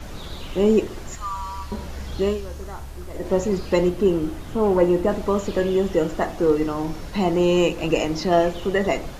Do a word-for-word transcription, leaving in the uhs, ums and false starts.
then you, so then you will turn out that the person is panicking. So when you tell people certain news, they'll start to you know panic and get anxious. So that's like